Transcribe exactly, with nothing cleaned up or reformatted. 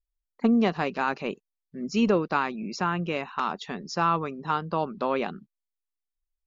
聽日係假期，唔知道大嶼山嘅下長沙泳灘多唔多人？